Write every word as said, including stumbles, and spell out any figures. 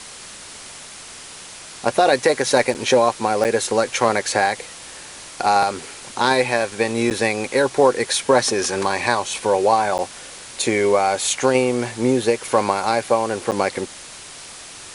I thought I'd take a second and show off my latest electronics hack. Um, I have been using Airport Expresses in my house for a while to uh, stream music from my iPhone and from my computer